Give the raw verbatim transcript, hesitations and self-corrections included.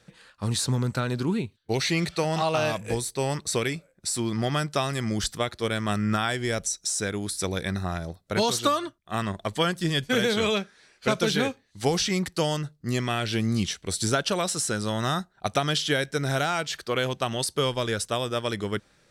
a oni sú momentálne druhý. Washington ale... a Boston, sorry, sú momentálne mužstva, ktoré má najviac seru z celej en há el. Pretože, Boston? Áno, a poviem ti hneď prečo. Pretože Washington nemá že nič. Proste začala sa sezóna a tam ešte aj ten hráč, ktorého tam ospevovali a stále dávali go